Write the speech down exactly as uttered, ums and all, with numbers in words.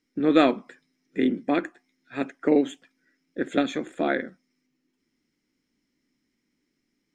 No doubt the impact had caused a flash of fire.